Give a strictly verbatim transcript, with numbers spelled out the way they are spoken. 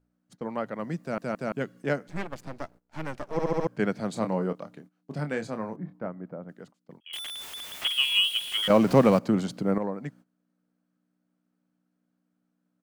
aikana mitään. Ja, ja selvästi häntä, häneltä odottiin, että hän sanoo jotakin. Mutta hän ei sanonut yhtään mitään sen keskustelun. Ja oli todella tylsistyneen oloinen. Niin